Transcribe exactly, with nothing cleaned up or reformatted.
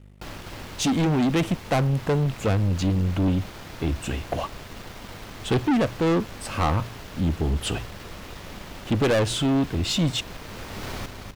是因为伊要去担当全人类的罪过，所以彼拉多查伊无罪。希伯来书第四章